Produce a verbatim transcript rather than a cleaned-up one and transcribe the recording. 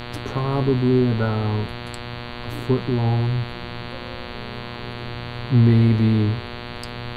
It's probably about a foot long, maybe